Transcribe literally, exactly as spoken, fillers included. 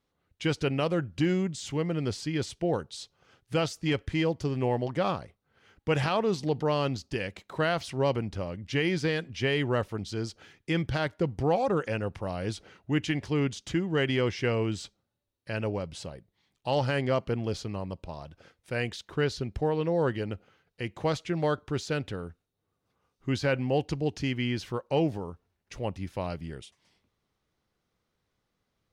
Just another dude swimming in the sea of sports, thus the appeal to the normal guy. But how does LeBron's dick, Kraft's rub and tug, Jay's Aunt Jay references impact the broader enterprise, which includes two radio shows and a website? I'll hang up and listen on the pod. Thanks, Chris in Portland, Oregon, a question mark presenter who's had multiple T Vs for over twenty-five years.